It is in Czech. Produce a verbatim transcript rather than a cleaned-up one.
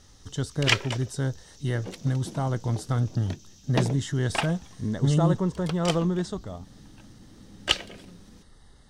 v České republice je neustále konstantní. Nezvyšuje se. Neustále mění... konstantní, ale velmi vysoká.